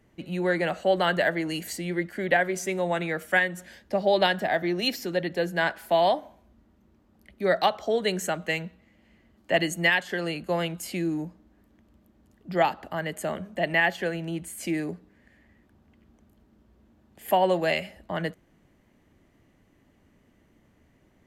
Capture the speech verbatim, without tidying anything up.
You were going to hold on to every leaf. So you recruit every single one of your friends to hold on to every leaf so that it does not fall. You are upholding something that is naturally going to drop on its own, that naturally needs to fall away on its own.